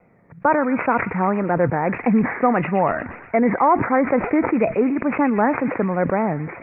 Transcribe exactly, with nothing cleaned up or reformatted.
buttery soft Italian leather bags, and so much more. And is all priced at fifty to eighty percent less than similar brands.